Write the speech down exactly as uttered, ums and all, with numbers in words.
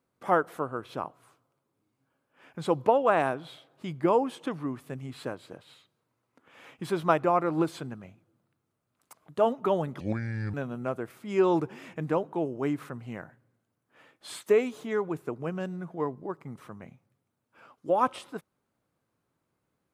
part for herself. And so Boaz, he goes to Ruth and he says this. He says, my daughter, listen to me. Don't go and glean in another field, and don't go away from here. Stay here with the women who are working for me. Watch the